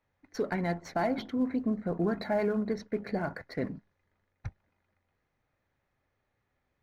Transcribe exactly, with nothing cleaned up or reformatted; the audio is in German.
zu einer zweistufigen Verurteilung des Beklagten.